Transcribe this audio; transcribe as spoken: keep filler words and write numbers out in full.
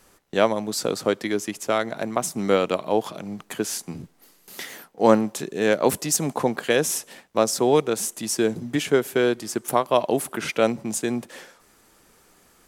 Ja, man muss aus heutiger Sicht sagen, ein Massenmörder, auch an Christen. Und äh, auf diesem Kongress war es so, dass diese Bischöfe, diese Pfarrer aufgestanden sind